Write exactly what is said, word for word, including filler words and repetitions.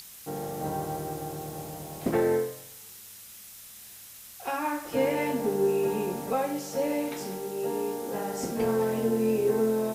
I can't believe what you said to me last night. We were